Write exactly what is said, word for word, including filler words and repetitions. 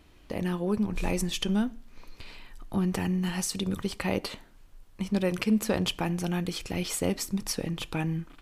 deiner ruhigen und leisen Stimme. Und dann hast du die Möglichkeit, nicht nur dein Kind zu entspannen, sondern dich gleich selbst mit zu entspannen.